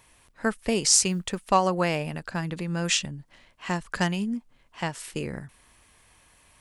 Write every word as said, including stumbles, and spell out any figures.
Her face seemed to fall away in a kind of emotion, half cunning, half fear.